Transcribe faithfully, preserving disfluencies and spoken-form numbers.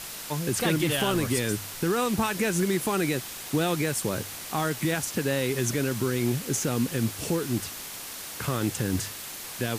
It's, it's going to be fun again. The Relevant Podcast is going to be fun again. Well, guess what? Our guest today is going to bring some important content that